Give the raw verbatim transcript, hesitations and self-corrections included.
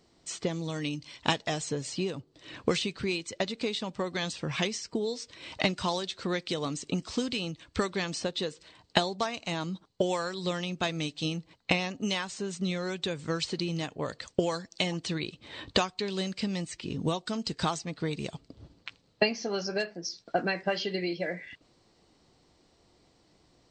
STEM learning at S S U, where she creates educational programs for high schools and college curriculums, including programs such as L by M, or Learning by Making, and NASA's Neurodiversity Network, or N three. Doctor Lynn Kaminsky, welcome to Cosmic Radio. Thanks, Elizabeth. It's my pleasure to be here.